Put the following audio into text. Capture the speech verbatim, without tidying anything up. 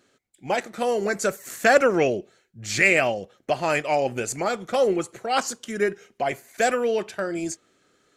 Michael Cohen went to federal jail behind all of this. Michael Cohen was prosecuted by federal attorneys